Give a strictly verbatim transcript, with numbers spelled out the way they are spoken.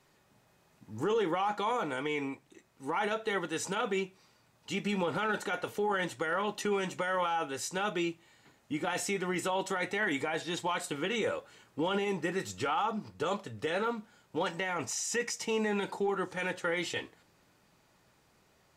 really rock on. I mean, right up there with the Snubby. G P one hundred's got the four inch barrel, two inch barrel out of the Snubby. You guys see the results right there. You guys just watched the video. One end did its job, dumped denim, went down sixteen and a quarter penetration.